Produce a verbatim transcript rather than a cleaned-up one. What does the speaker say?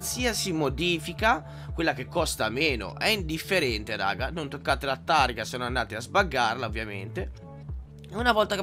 qualsiasi modifica, quella che costa meno è indifferente, raga. Non toccate la targa se non andate a sbaggarla, ovviamente. E una volta che